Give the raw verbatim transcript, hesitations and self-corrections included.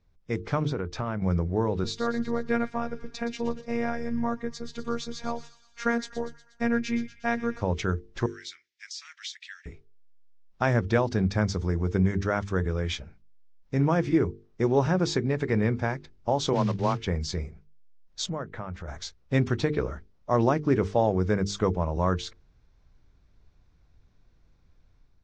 It comes at a time when the world is starting to identify the potential of A I in markets as diverse as health, transport, energy, agriculture, tourism, and cybersecurity. I have dealt intensively with the new draft regulation. In my view, it will have a significant impact, also on the blockchain scene. Smart contracts, in particular, are likely to fall within its scope on a large scale.